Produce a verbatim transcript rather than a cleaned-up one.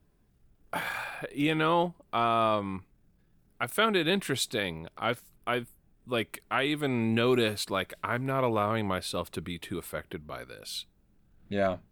You know, um, I found it interesting. I've, I've, like, I even noticed, like, I'm not allowing myself to be too affected by this. Yeah.